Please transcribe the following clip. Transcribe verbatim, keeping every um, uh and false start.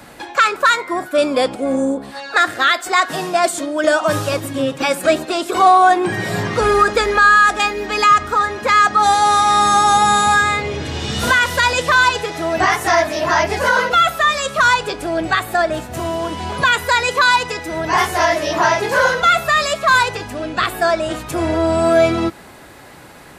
Kein Pfannkuch findet Ruh, mach Ratschlag in der Schule und jetzt geht es richtig rund. Guten Morgen, Villa Kunterbunt. Was soll ich heute tun? Was soll sie heute tun? Was soll ich heute tun? Was soll ich tun? Was soll ich heute tun? Was soll sie heute tun? Was soll ich heute tun? Was soll ich tun?